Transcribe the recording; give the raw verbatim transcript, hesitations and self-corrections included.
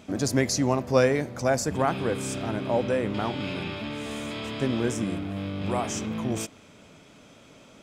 It just makes you want to play classic rock riffs on it all day, Mountain and Thin Lizzy, Rush, and cool stuff.